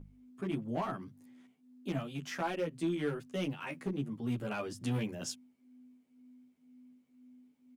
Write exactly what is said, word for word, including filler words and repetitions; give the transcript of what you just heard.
pretty warm. You know, you try to do your thing. I couldn't even believe that I was doing this.